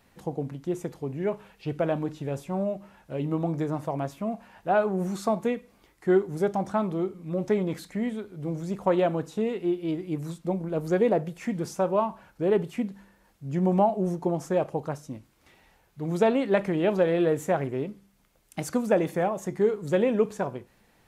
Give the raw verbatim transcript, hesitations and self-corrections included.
Trop compliqué, c'est trop dur, j'ai pas la motivation, euh, il me manque des informations. Là où vous sentez que vous êtes en train de monter une excuse, donc vous y croyez à moitié, et, et, et vous, donc là vous avez l'habitude de savoir, vous avez l'habitude du moment où vous commencez à procrastiner. Donc vous allez l'accueillir, vous allez la laisser arriver, et ce que vous allez faire, c'est que vous allez l'observer.